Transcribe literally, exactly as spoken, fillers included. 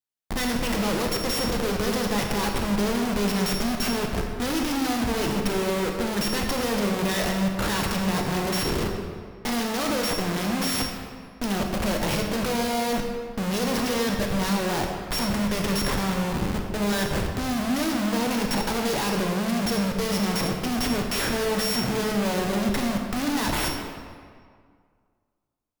trying to think about what specifically bridges that gap from building a business into really being known for what you do, being respected as a leader, and crafting that legacy. And I know those things, you know, okay, I hit the goal, made it here, but now what? Something big has come. Or being really motivated to elevate out of the weeds of business and into a true C E O role where you can be in that